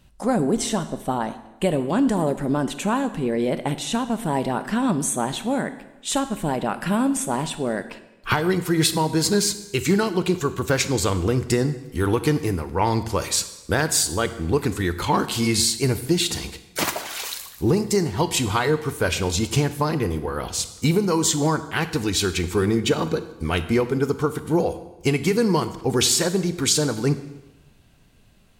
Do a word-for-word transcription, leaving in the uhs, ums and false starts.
Grow with Shopify. Get a one dollar per month trial period at shopify.com slash work. Shopify.com slash work. Hiring for your small business? If you're not looking for professionals on LinkedIn, you're looking in the wrong place. That's like looking for your car keys in a fish tank. LinkedIn helps you hire professionals you can't find anywhere else, even those who aren't actively searching for a new job but might be open to the perfect role. In a given month, over seventy percent of LinkedIn...